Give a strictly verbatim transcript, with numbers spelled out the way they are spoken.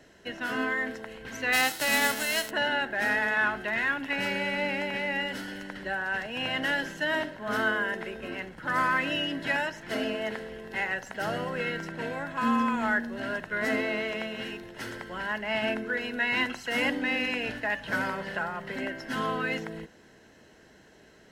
His arms sat there with a bowed down head. The innocent one began crying just then, as though its poor heart would break. One angry man said, "Make that child stop its noise."